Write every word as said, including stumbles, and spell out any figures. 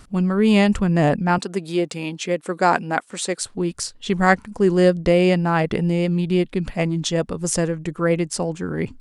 When Marie Antoinette mounted the guillotine, she had forgotten that for six weeks she practically lived day and night in the immediate companionship of a set of degraded soldiery.